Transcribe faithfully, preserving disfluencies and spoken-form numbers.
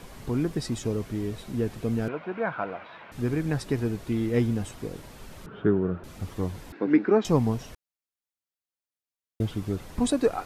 Πολύ λέτε εσύ ισορροπίες, γιατί το μυαλό του δεν πρέπει να χαλάσει. Δεν πρέπει να σκέφτεται ότι έγινα σου τώρα. Σίγουρα, αυτό. Ο μικρός όμως. Πώς θα το...